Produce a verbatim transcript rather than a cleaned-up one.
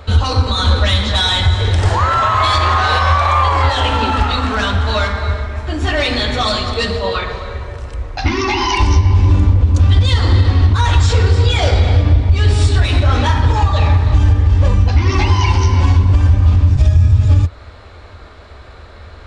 Pokemon franchise. Anyway, this is what I keep the Duke around for, considering that's all he's good for. Badoo, I choose you! Use strength on that boulder!